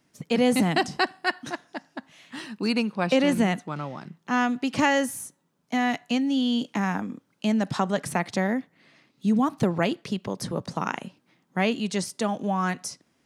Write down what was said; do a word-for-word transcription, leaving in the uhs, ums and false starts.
It isn't. Leading questions. It isn't. one oh one. Um, because uh, in the um, in the public sector, you want the right people to apply, right? You just don't want